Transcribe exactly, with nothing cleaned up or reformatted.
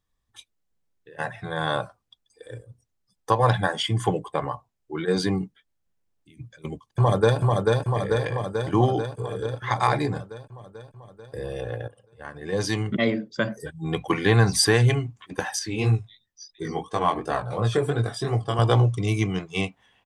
يعني احنا طبعا احنا عايشين في مجتمع، ولازم يبقى المجتمع ده مع ده مع ده مع ده له آه، حق علينا. آه، يعني لازم ايوه فاهم. ان كلنا نساهم في تحسين المجتمع بتاعنا. وانا شايف ان تحسين المجتمع ده ممكن يجي من ايه؟